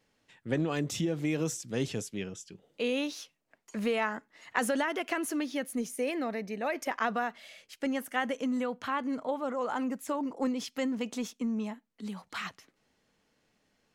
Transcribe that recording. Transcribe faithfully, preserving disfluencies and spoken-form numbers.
Wenn du ein Tier wärst, welches wärst du? Ich wäre, also leider kannst du mich jetzt nicht sehen oder die Leute, aber ich bin jetzt gerade in Leoparden-Overall angezogen und ich bin wirklich in mir Leopard.